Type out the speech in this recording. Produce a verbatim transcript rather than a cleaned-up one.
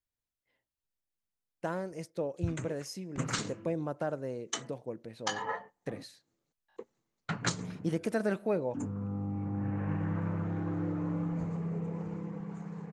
tan esto impredecibles que te pueden matar de dos golpes o tres. ¿Y de qué trata el juego?